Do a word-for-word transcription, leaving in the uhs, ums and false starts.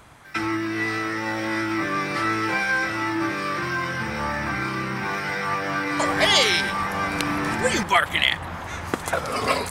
Hey! What are you barking at?